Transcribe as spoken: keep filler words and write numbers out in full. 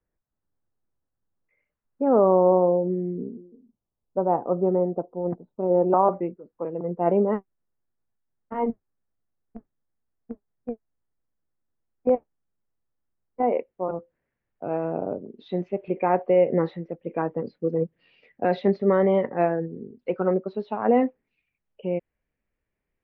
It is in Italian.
Io, mh, vabbè, ovviamente appunto, scuola dell'obbligo, scuole elementari medie, e poi eh, scienze applicate, no, scienze applicate, scusami, eh, scienze umane, ehm, economico-sociale,